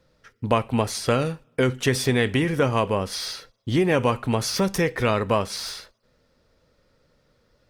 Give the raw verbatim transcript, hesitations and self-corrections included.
Bakmazsa ökçesine bir daha bas. Yine bakmazsa tekrar bas.